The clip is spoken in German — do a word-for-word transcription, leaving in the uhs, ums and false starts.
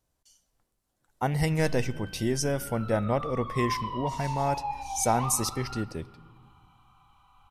Anhänger der Hypothese von der nordeuropäischen Urheimat sahen sich bestätigt.